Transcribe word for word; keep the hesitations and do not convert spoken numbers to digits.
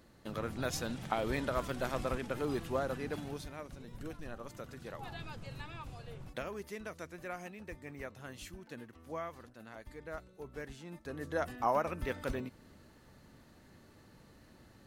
غرد نسن عاوين دغفن ده هذا دغوي توار غير موسن هذا تنجوتني أنا رغست تجرا دغوي تين دغت تجرا هنين دغن يضهن شو تند بوافر تنها كده أوبرجين تند أوارق دقدني